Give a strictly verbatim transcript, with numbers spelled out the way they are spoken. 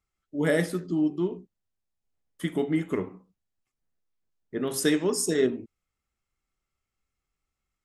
O resto tudo ficou micro. Eu não sei você.